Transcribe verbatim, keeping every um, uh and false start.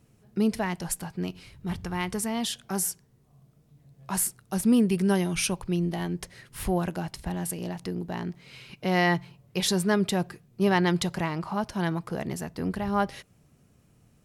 mint változtatni. Mert a változás az, az, az mindig nagyon sok mindent forgat fel az életünkben. És az nem csak, nyilván nem csak ránk hat, hanem a környezetünkre hat.